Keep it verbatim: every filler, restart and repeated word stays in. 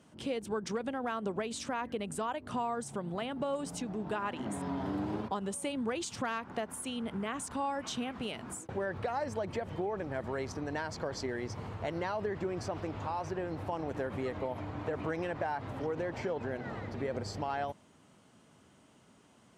Kids were driven around the racetrack in exotic cars from Lambos to Bugattis, on the same racetrack that's seen NASCAR champions. Where guys like Jeff Gordon have raced in the NASCAR series, and now they're doing something positive and fun with their vehicle. They're bringing it back for their children to be able to smile.